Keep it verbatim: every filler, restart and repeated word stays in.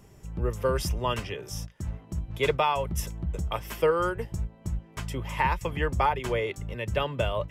reverse lunges. Get about a third to half of your body weight in a dumbbell